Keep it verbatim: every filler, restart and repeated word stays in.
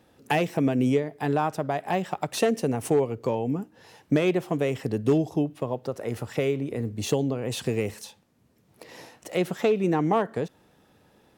eigen manier en later bij eigen accenten naar voren komen, mede vanwege de doelgroep waarop dat evangelie in het bijzonder is gericht. Het evangelie naar Marcus